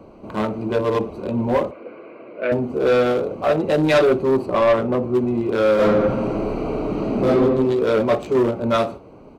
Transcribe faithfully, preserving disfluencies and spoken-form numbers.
currently developed anymore. And uh, any, any other tools are not really, uh, not really uh, mature enough